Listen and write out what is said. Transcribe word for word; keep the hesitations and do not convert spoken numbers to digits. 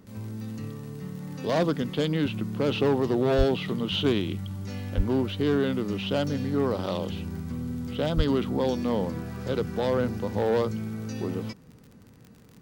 Lava continues to press over the walls from the sea and moves here into the Sammy Miura house. Sammy was well known, head of Bar in Pahoa, was a